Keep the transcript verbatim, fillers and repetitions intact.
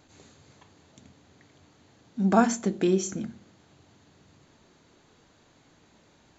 баста песни